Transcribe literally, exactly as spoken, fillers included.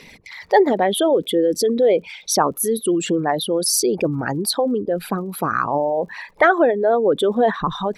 但坦白说，我觉得针对小资族群来说是一个蛮聪明的方法哦。待会儿呢，我就会好好